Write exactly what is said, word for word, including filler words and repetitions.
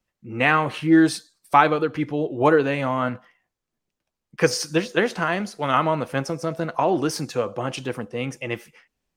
Now here's five other people. What are they on? Because there's there's times when I'm on the fence on something, I'll listen to a bunch of different things. And if